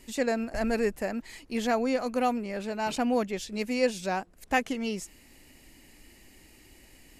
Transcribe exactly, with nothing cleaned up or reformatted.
emerytem i żałuję ogromnie, że nasza młodzież nie wyjeżdża w takie miejsca.